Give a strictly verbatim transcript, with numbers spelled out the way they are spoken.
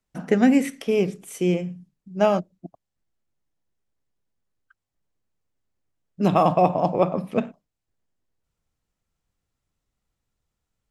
A te, ma che scherzi? No, no, vabbè.